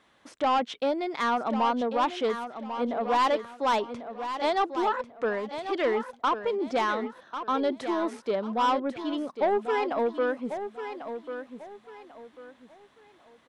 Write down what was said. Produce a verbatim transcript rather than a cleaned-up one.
Dodge in and out Dodge among the rushes among in erratic flight, in erratic and a blackbird titters up and down up on a tool stem while repeating over and over his over and over his over and over his